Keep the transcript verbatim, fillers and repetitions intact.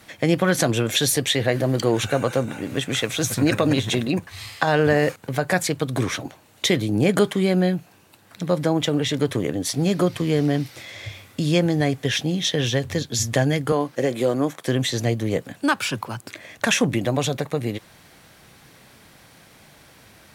Ja nie polecam, żeby wszyscy przyjechali do mego łóżka, bo to byśmy się wszyscy nie pomieścili, ale wakacje pod gruszą. Czyli nie gotujemy, no bo w domu ciągle się gotuje, więc nie gotujemy i jemy najpyszniejsze rzeczy z danego regionu, w którym się znajdujemy. Na przykład? Kaszubi, no można tak powiedzieć.